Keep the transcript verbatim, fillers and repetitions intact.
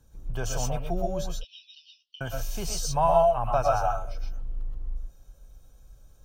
de son épouse un fils mort en bas âge.